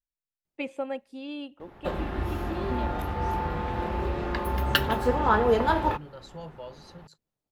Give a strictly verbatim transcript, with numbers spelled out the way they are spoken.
pensando aqui, o que que... Atira online, eu ia na... da sua voz, o seu